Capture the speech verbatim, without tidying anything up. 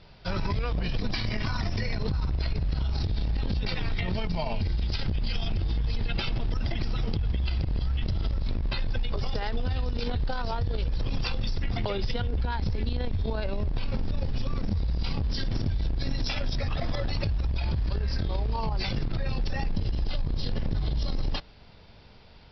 Hey, put it up here. The white ball. Usted me volvió a acabar de hoy se arranca seguida el juego.